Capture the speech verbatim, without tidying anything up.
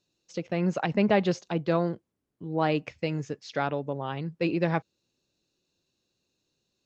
things. I think I just, I don't like things that straddle the line. They either have